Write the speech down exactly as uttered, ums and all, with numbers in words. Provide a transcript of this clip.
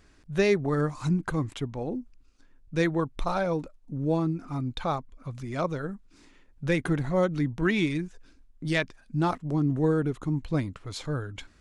They were uncomfortable. They were piled one on top of the other. They could hardly breathe, yet not one word of complaint was heard.